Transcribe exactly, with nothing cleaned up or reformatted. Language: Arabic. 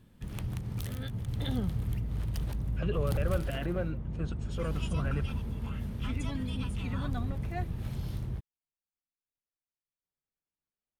هو تقريبا تقريبا في في سرعة الصوت غالبا. 기름은 기름은 넉넉해?